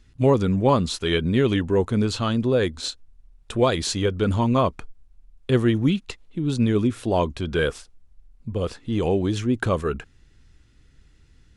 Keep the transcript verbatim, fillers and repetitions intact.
More than once they had nearly broken his hind legs. Twice he had been hung up. Every week he was nearly flogged to death. But he always recovered.